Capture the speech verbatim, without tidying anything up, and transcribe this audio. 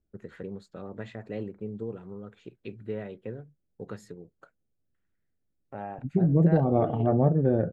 الفريق مستوى بشع، هتلاقي الاتنين دول عملوا لك شيء إبداعي كده وكسبوك. ف... برضو فأنت على قول على لي. مر